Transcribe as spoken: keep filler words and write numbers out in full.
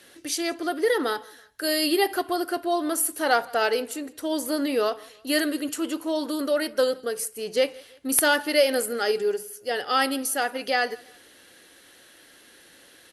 bir şey yapılabilir ama yine kapalı kapı olması taraftarıyım. Çünkü tozlanıyor. Yarın bir gün çocuk olduğunda orayı dağıtmak isteyecek. Misafire en azından ayırıyoruz. Yani aynı misafir geldi.